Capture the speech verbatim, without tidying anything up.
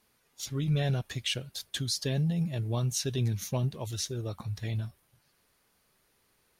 Three men are pictured, two standing and one sitting in front of a silver container.